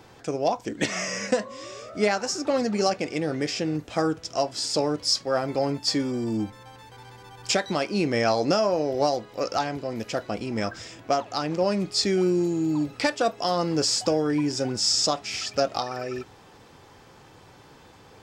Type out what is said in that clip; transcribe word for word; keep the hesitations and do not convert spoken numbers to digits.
to the walkthrough. Yeah, this is going to be like an intermission part of sorts, where I'm going to check my email. No, well, I am going to check my email, but I'm going to catch up on the stories and such that I